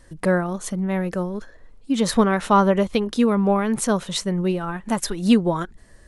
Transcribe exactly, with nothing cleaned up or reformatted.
Girl, said Marigold, you just want our father to think you are more unselfish than we are. That's what you want.